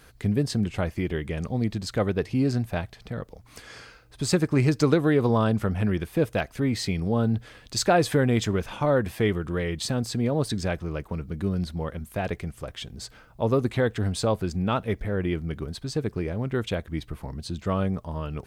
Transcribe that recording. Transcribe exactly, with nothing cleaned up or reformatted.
convince him to try theater again, only to discover that he is in fact terrible. Specifically, his delivery of a line from Henry the Fifth, Act three, Scene one, disguise fair nature with hard-favored rage, sounds to me almost exactly like one of McGowan's more emphatic inflections. Although the character himself is not a parody of McGowan specifically, I wonder if Jacoby's performance is drawing on